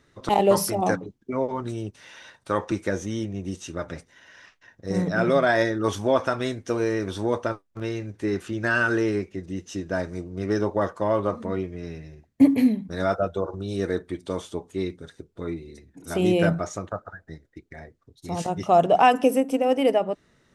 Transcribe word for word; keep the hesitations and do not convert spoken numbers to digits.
Eh, lo troppe so. interruzioni, troppi casini, dici vabbè. Mm, Eh, mm. allora è lo svuotamento, eh, svuotamente finale che dici dai, mi, mi vedo qualcosa, poi mi- me ne vado a dormire piuttosto che, perché poi la vita è Sì, abbastanza frenetica, ecco, sono quindi d'accordo. Anche se ti devo dire, dopo